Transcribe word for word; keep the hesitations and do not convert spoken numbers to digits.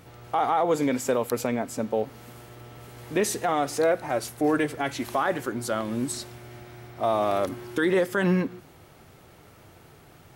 I, I wasn't going to settle for something that simple. This uh, setup has four different, actually five different zones, uh, three different